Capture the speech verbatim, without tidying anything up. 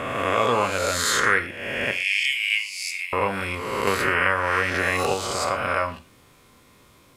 Another one that ends straight. Only go through a narrow range of angles, up and down.